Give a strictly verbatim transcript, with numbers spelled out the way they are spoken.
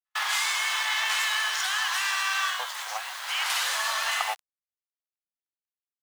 What's the plan?